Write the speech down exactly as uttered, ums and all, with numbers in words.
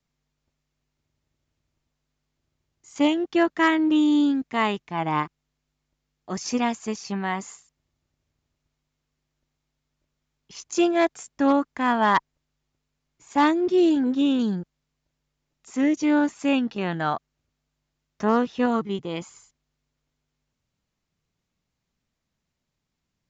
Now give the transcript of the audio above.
選挙管理委員会からお知らせします。しちがつとおかは参議院議員通常選挙の投票日です。